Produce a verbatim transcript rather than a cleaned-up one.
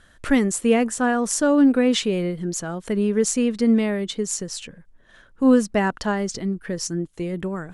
Prince the exile so ingratiated himself that he received in marriage his sister, who was baptized and christened Theodora.